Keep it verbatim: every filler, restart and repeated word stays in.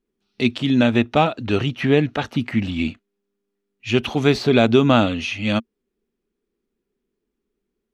et qu'il n'avait pas de rituel particulier. Je trouvais cela dommage et un